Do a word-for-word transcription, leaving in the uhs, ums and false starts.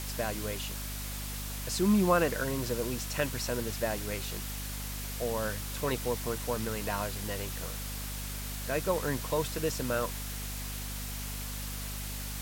its valuation. Assume you wanted earnings of at least ten percent of this valuation, or twenty-four point four million dollars of net income. Geico earned close to this amount